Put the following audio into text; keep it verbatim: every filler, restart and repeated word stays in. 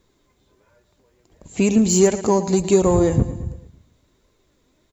фильм зеркало для героя